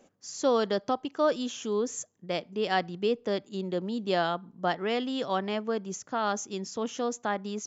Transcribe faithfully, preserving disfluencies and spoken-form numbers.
So the topical issues that they are debated in the media but rarely or never discussed in social studies